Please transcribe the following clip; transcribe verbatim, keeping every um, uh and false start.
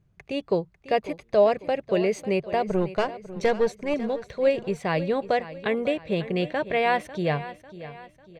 व्यक्ति को कथित तौर पर पुलिस ने तब रोका जब उसने मुक्त हुए ईसाइयों पर अंडे फेंकने का प्रयास किया।